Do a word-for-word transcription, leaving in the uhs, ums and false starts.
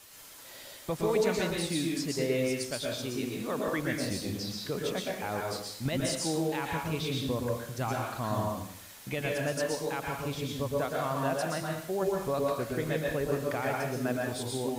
Before we jump into today's specialty, if you are a pre-med student, go check out med school application book dot com. Again, that's med school application book dot com. That's my fourth book, the Pre-Med Playbook Guide to the Medical School